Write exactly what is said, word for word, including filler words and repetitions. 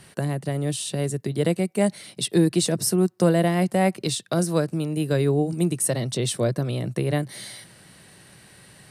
a hátrányos helyzetű gyerekekkel, és ők is abszolút tolerálták, és az volt mindig a jó, mindig szerencsés voltam ilyen téren,